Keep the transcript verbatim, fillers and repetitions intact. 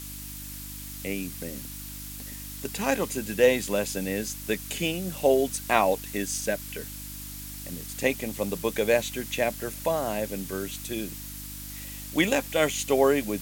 Amen. The title to today's lesson is The King Holds Out His Scepter, and it's taken from the book of Esther, chapter five and verse two. We left our story with